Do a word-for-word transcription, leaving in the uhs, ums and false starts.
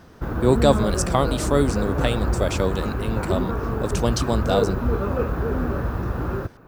Your government has currently frozen the repayment threshold in income of twenty-one thousand.